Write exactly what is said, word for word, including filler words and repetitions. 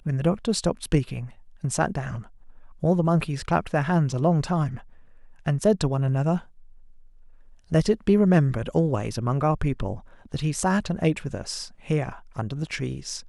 When the doctor stopped speaking and sat down, all the monkeys clapped their hands a long time, and said to one another, "Let it be remembered always among our people that he sat and ate with us here under the trees,